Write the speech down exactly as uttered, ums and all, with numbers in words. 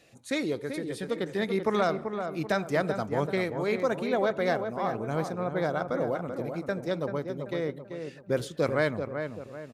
Sí, yo, que, sí, yo siento que, que tiene que ir por la, por la y tanteando, tampoco es que voy a ir por aquí y la voy a pegar, no, algunas veces no la pegará, pero bueno, tiene que ir tanteando, pues tiene que ver su terreno.